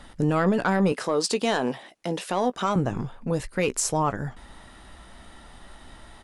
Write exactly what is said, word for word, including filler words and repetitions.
The Norman army closed again and fell upon them with great slaughter.